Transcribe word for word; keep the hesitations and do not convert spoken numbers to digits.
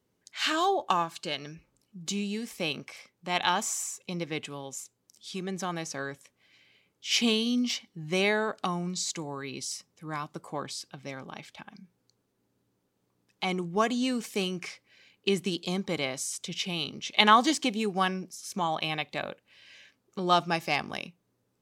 How often do you think that us individuals, humans on this earth, change their own stories throughout the course of their lifetime? And what do you think is the impetus to change? And I'll just give you one small anecdote. Love my family.